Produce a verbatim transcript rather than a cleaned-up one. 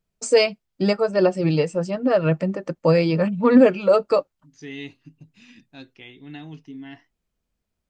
sé, lejos de la civilización, de repente te puede llegar a volver loco. Sí, ok, una última.